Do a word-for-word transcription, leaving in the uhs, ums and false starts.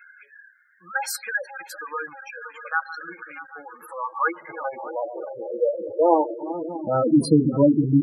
less connected to the Roman Church, but absolutely important for our great theological. Well, uh, you see the great